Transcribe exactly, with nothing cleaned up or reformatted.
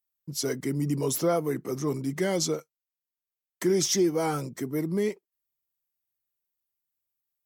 che mi dimostrava il padrone di casa, cresceva anche per me